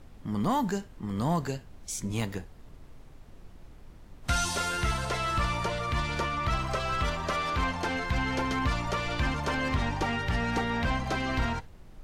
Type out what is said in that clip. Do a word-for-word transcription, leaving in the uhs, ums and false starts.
много-много снега.